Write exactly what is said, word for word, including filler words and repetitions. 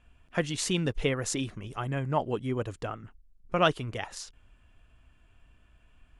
Had you seen the peer receive me, I know not what you would have done, but I can guess.